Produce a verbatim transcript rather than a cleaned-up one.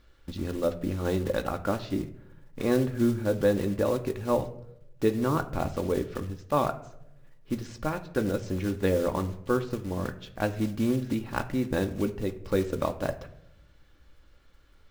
she had left behind at Akashi, and who had been in delicate health, did not pass away from his thoughts. He dispatched a messenger there on the first of March, as he deemed the happy event would take place about that time.